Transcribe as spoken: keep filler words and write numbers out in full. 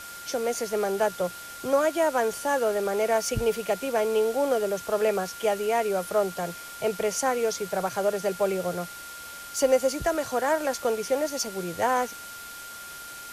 ocho meses de mandato no haya avanzado de manera significativa en ninguno de los problemas que a diario afrontan empresarios y trabajadores del polígono. Se necesita mejorar las condiciones de seguridad